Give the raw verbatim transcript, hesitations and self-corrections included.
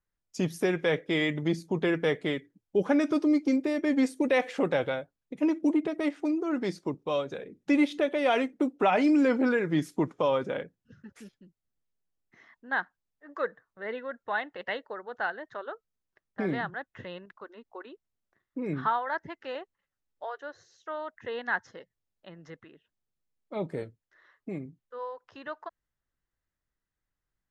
চিপসের প্যাকেট, বিস্কুটের প্যাকেট। ওখানে তো তুমি কিনতে যাবে বিস্কুট একশো টাকা, এখানে কুড়ি টাকায় সুন্দর বিস্কুট পাওয়া যায়, তিরিশ টাকায় আরেকটু প্রাইম লেভেলের বিস্কুট পাওয়া যায়। না, গুড, ভেরি গুড পয়েন্ট, এটাই করব তাহলে। চলো তাহলে হুম আমরা ট্রেন করি। হুম হাওড়া থেকে অজস্র ট্রেন আছে এনজেপির। ওকে। হুম তো কিরকম